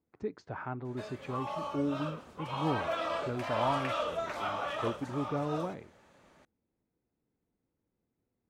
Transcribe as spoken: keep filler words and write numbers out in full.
tactics to handle the situation, or we ignore it, close our eyes, and hope it will go away.